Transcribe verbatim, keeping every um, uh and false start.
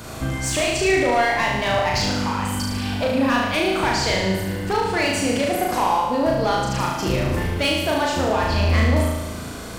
straight to your door at no extra cost. If you have any questions, feel free to give us a call. We would love to talk to you. Thanks so much for watching, and we'll